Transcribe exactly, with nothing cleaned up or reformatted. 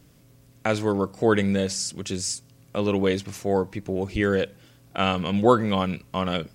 as we're recording this, which is a little ways before people will hear it, um, I'm working on, on a